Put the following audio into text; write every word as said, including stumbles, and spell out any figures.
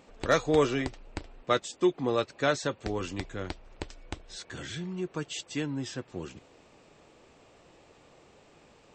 Прохожий под стук молотка сапожника. Скажи мне, почтенный сапожник,